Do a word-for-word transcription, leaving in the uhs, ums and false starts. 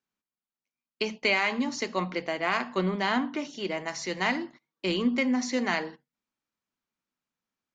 Este año se completará con una amplia gira nacional e internacional.